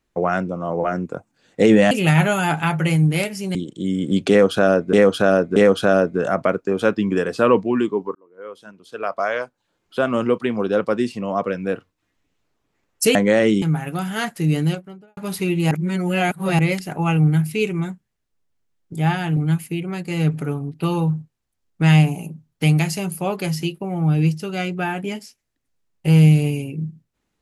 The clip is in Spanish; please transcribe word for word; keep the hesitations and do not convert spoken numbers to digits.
aguanta, no aguanta. Ey, vean. Claro, a aprender sin... Y, y, y qué, o sea, qué, o sea, qué, o sea, aparte, o sea, te interesa lo público por lo que veo, o sea, entonces la paga, o sea, no es lo primordial para ti, sino aprender. Sí, y... sin embargo, ajá, estoy viendo de pronto la posibilidad de menuda jugar esa o alguna firma, ya, alguna firma que de pronto me, tenga ese enfoque, así como he visto que hay varias, eh,